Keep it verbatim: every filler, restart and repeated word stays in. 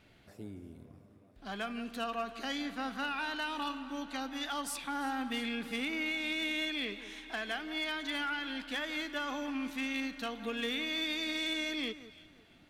ألم تر كيف فعل ربك بأصحاب الفيل ألم يجعل كيدهم في تضليل